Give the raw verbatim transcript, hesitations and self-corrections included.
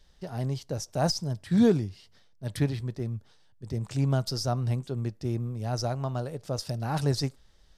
einig, dass das natürlich, natürlich mit dem, mit dem Klima zusammenhängt und mit dem, ja, sagen wir mal, etwas vernachlässigt